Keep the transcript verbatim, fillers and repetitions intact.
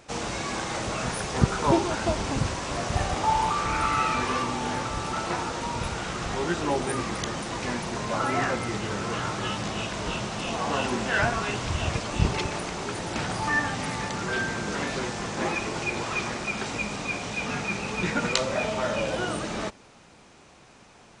Original vintage.